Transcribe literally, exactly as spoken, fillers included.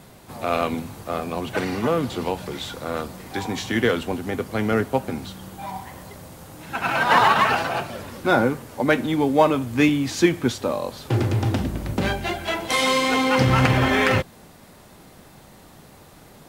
Um, and I was getting loads of offers. Uh, Disney Studios wanted me to play Mary Poppins. No, I meant you were one of the superstars.